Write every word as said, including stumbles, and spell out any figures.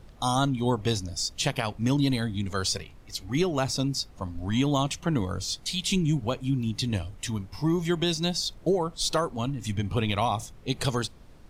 on your business, check out Millionaire University. It's real lessons from real entrepreneurs teaching you what you need to know to improve your business or start one if you've been putting it off. It covers